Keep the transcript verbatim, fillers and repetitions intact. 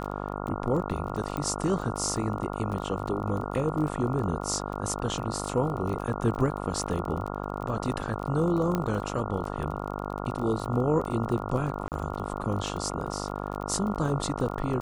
reporting that he still had seen the image of the woman every few minutes, especially strongly at the breakfast table, but it had no longer troubled him. It was more in the background of consciousness. Sometimes it appeared